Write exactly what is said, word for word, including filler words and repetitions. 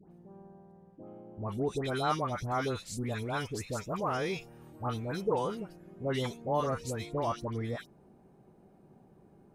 Mabuti na lamang at halos bilang lang sa isang kamay ang nandun ngayong oras na ito at pamilya.